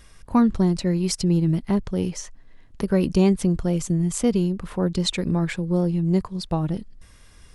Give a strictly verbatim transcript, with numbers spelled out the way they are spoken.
Cornplanter used to meet him at Epply's, the great dancing place in the city, before District Marshal William Nichols bought it.